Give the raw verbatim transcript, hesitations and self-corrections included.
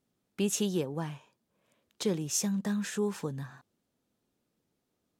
比起野外，这里相当舒服呢。